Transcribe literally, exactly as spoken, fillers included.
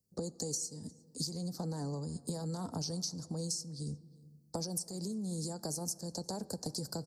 поэтессе Елене Фанайловой, и она о женщинах моей семьи. По женской линии я казанская татарка, таких как